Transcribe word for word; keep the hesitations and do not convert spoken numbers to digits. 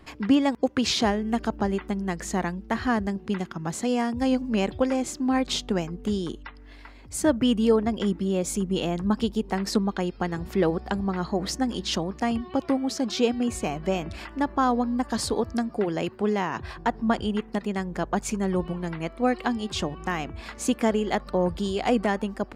bilang opisyal na kapalit ng nagsarang tahanang pinakamasaya ngayong Miyerkules, March twenty. Sa video ng A B S C B N, makikitang sumakay pa ng float ang mga host ng It's Showtime patungo sa G M A seven na pawang nakasuot ng kulay pula at mainit na tinanggap at sinalubong ng network ang It's Showtime. Si Karil at Ogie ay dating kapuso